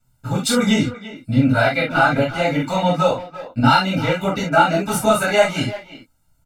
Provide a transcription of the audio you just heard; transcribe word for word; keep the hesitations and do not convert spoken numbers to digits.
ಹುಚ್ಚುಡ್ಗಿ, ನಿನ್ ರಾಕೆಟ್ ನ ಗಟ್ಟಿಯಾಗಿ ಹಿಡ್ಕೊ ಮೊದ್ಲು. ನಾನ್ ನಿಂಗ್ ಹೇಳ್ಕೊಟ್ಟಿದ್ನ ನೆನ್ಪಿಸ್ಕೋ ಸರಿಯಾಗಿ.